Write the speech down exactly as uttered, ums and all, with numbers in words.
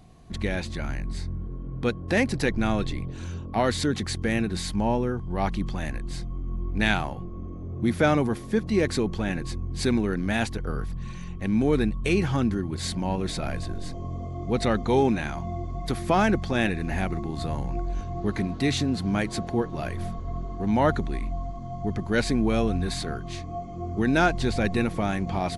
gas giants. But thanks to technology, our search expanded to smaller, rocky planets. Now, we found over fifty exoplanets similar in mass to Earth, and more than eight hundred with smaller sizes. What's our goal now? To find a planet in the habitable zone where conditions might support life. Remarkably, we're progressing well in this search. We're not just identifying possible